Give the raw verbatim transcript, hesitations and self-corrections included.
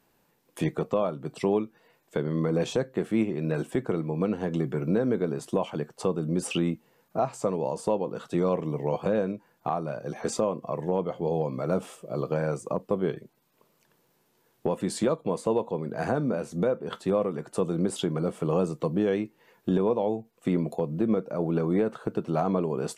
في قطاع البترول فمما لا شك فيه إن الفكر الممنهج لبرنامج الإصلاح الاقتصادي المصري أحسن وأصاب الاختيار للرهان على الحصان الرابح وهو ملف الغاز الطبيعي. وفي سياق ما سبق ومن أهم أسباب اختيار الاقتصاد المصري ملف الغاز الطبيعي لوضعه في مقدمة أولويات خطة العمل والإصلاح